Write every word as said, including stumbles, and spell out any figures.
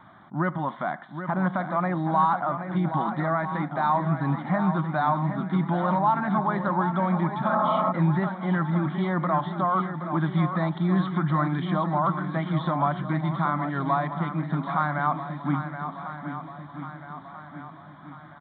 Ripple effects. Had an effect on a lot of people, dare I say thousands and tens of thousands of people in a lot of different ways that we're going to touch in this interview here, but I'll start with a few thank yous for joining the show. Mark, thank you so much. Busy time in your life, taking some time out. We